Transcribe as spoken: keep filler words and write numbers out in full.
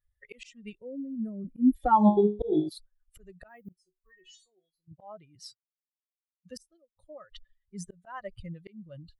issue the only known infallible rules for the guidance of British souls and bodies. This little court is the Vatican of England.